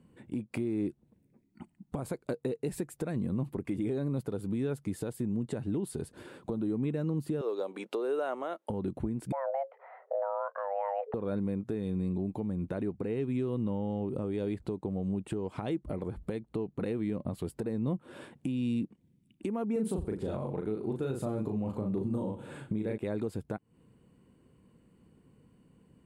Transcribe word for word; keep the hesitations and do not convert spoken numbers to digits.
y que pasa, es extraño, ¿no? Porque llegan a nuestras vidas quizás sin muchas luces. Cuando yo miré anunciado Gambito de Dama o The Queen's Gambit, no había visto realmente ningún comentario previo, no había visto como mucho hype al respecto previo a su estreno, y, y más bien sospechaba, porque ustedes saben cómo es cuando uno mira que algo se está